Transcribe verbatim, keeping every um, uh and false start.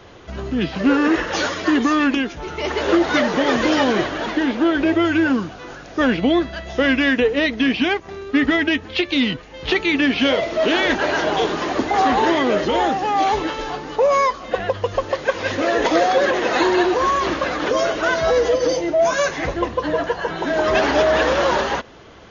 It's bird, hey birdie, you can come boy. It's bird, birdie. First born, right there the egg dish up. You're going to chicky, chicky dish up. Yeah? It's born, huh?